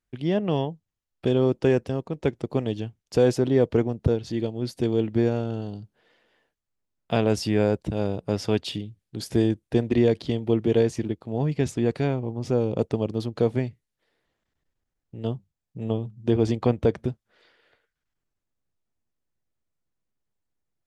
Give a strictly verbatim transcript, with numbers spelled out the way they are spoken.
El guía no, pero todavía tengo contacto con ella. ¿Sabes? Se le iba a preguntar si, digamos, usted vuelve a, a la ciudad, a, a Sochi, ¿usted tendría a quien volver a decirle como, oiga, estoy acá, vamos a, a tomarnos un café? No, no, dejó sin contacto.